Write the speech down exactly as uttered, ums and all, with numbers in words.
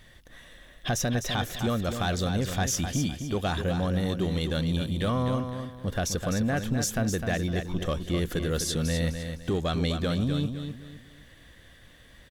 حسن تفتیان و فرزانه فصیحی، دو قهرمان دو میدانی ایران، متاسفانه نتونستند به دلیل کوتاهی فدراسیون دو و میدانی